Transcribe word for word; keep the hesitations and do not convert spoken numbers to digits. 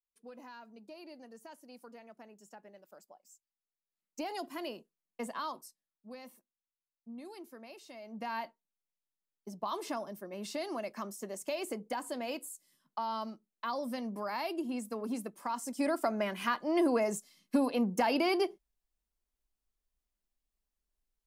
would have negated the necessity for Daniel Penny to step in in the first place. Daniel Penny is out with new information that is bombshell information when it comes to this case. It decimates um, Alvin Bragg. He's the he's the prosecutor from Manhattan who is who indicted